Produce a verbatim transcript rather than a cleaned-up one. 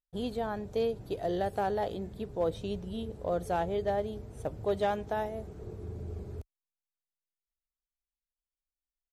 ही जानते कि अल्लाह ताला इनकी पोशीदगी और ज़ाहिरदारी सबको जानता है।